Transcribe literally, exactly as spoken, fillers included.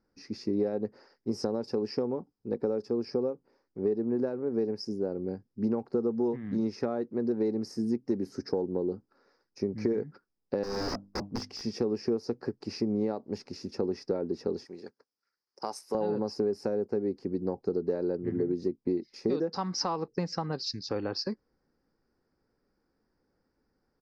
kişi yani insanlar çalışıyor mu? Ne kadar çalışıyorlar? Verimliler mi? Verimsizler mi? Bir noktada bu Hmm. inşa etmede verimsizlik de bir suç olmalı. Hı Çünkü hı. e, altmış kişi çalışıyorsa kırk kişi niye altmış kişi çalıştığı halde çalışmayacak? Hasta Evet. olması vesaire tabii ki bir noktada Hı hı. değerlendirilebilecek bir şey Yo, de. tam sağlıklı insanlar için söylersek.